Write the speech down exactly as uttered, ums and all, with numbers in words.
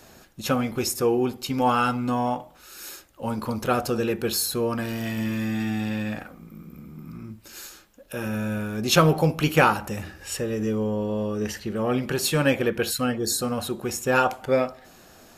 diciamo in questo ultimo anno ho incontrato delle persone, mm, eh, diciamo complicate, se le devo descrivere. Ho l'impressione che le persone che sono su queste app